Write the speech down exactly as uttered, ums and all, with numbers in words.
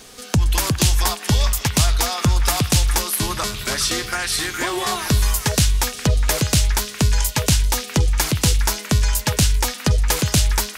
Todo vapor, a garota popozuda, mexe, mexe, meu amor.